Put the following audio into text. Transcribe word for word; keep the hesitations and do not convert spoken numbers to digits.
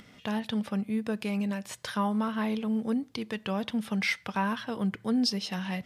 Gestaltung von Übergängen als Traumaheilung und die Bedeutung von Sprache und Unsicherheit